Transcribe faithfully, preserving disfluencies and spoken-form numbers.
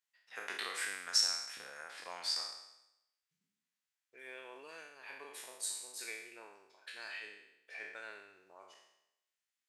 تحب تروح فين مثلا في فرنسا؟ إيه والله أنا بحب أروح فرنسا. فرنسا جميلة وأكلها حلو، بحب أنا المعجم.